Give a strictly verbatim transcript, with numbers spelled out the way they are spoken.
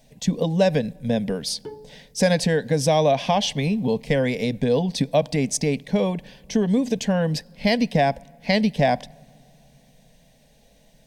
to eleven members. Senator Ghazala Hashmi will carry a bill to update state code to remove the terms handicap, handicapped,